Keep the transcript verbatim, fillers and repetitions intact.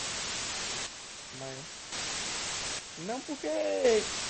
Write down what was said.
Mas... Não porque